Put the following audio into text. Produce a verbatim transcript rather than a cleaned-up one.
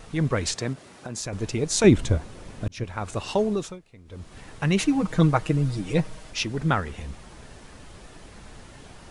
He embraced him and said that he had saved her and should have the whole of her kingdom, and if he would come back in a year, she would marry him.